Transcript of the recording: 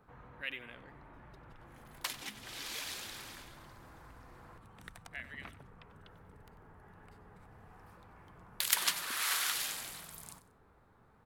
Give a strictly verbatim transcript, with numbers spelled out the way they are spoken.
Ready whenever. Alright, we're good.